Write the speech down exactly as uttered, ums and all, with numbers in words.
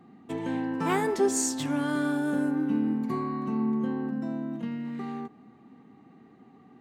and a strum.